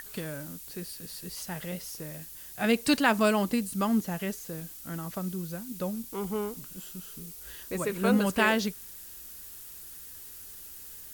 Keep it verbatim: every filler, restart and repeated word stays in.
que c'est, c'est, ça reste... Euh, avec toute la volonté du monde, ça reste euh, un enfant de douze ans. Donc, mm-hmm. c'est, c'est, Mais ouais, c'est le montage... Que...